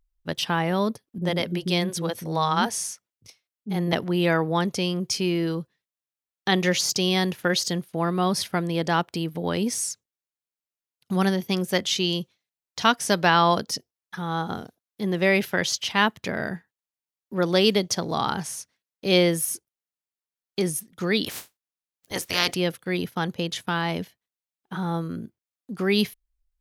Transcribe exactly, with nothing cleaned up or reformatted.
a child, that it begins with loss, and that we are wanting to understand first and foremost from the adoptee voice. One of the things that she talks about uh, in the very first chapter related to loss is, is grief, is the idea of grief on page five. Um, grief